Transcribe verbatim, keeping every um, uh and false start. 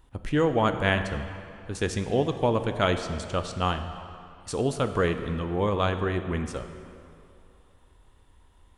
A pure white bantam, possessing all the qualifications just named, is also bred in the Royal Aviary at Windsor.